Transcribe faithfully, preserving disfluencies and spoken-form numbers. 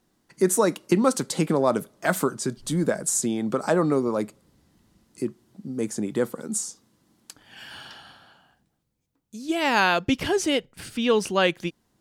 it's like, it must have taken a lot of effort to do that scene, but I don't know that like it makes any difference. Yeah, because it feels like the